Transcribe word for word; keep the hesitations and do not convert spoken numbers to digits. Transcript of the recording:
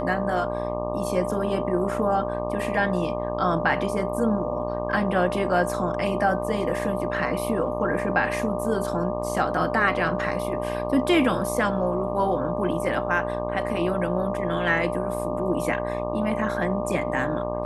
单的一些作业，比如说就是让你嗯把这些字母按照这个从 A 到 Z 的顺序排序，或者是把数字从小到大这样排序。就这种项目如果我们不理解的话，还可以用人工智能来就是辅助一下，因为它很简单嘛。